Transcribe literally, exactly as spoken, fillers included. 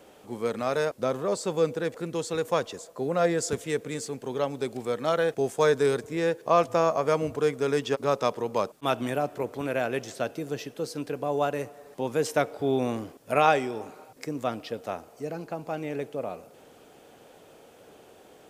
guvernarea, dar vreau să vă întreb când o să le faceți. Că una e să fie prins în programul de guvernare, pe o foaie de hârtie, alta aveam un proiect de lege gata aprobat. Am admirat propunerea legislativă și toți se întrebau oare povestea cu raiul când va înceta. Era în campanie electorală.